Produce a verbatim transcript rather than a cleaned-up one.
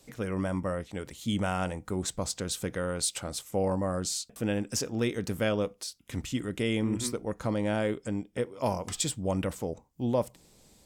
remember, you know, the He-Man and Ghostbusters figures, Transformers. And then as it later developed, computer games mm-hmm. that were coming out, and it, oh, it was just wonderful. Loved it.